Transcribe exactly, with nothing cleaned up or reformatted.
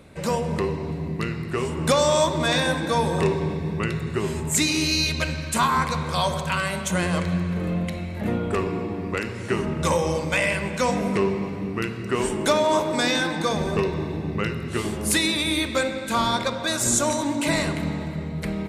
Go, go, go, man, go. Sieben Tage braucht ein Tramp. Go, man, go. Go, man, go. Go, man, go. Sieben Tage bis zum Camp.